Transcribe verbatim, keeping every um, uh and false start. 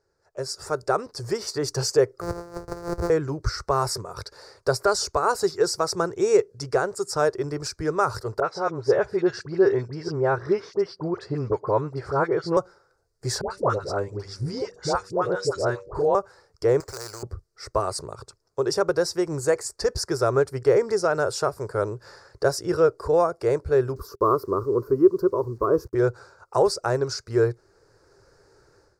Es ist verdammt wichtig, dass der Loop Spaß macht. Dass das spaßig ist, was man eh die ganze Zeit in dem Spiel macht. Und das haben sehr viele Spiele in diesem Jahr richtig gut hinbekommen. Die Frage ist nur, wie schafft man das eigentlich? Wie schafft man es, dass ein Core-Gameplay-Loop Spaß macht? Und ich habe deswegen sechs Tipps gesammelt, wie Game Designer es schaffen können, dass ihre Core-Gameplay-Loops Spaß machen. Und für jeden Tipp auch ein Beispiel aus einem Spiel.